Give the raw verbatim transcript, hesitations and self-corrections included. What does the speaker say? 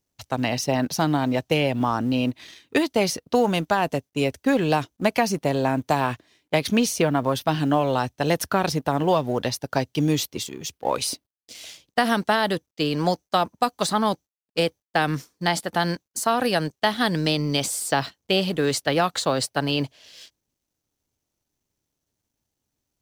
sanaan ja teemaan, niin yhteistuumin päätettiin, että kyllä, me käsitellään tämä. Ja eikö missiona voisi vähän olla, että let's karsitaan luovuudesta kaikki mystisyys pois? Tähän päädyttiin, mutta pakko sanoa, että näistä tämän sarjan tähän mennessä tehdyistä jaksoista, niin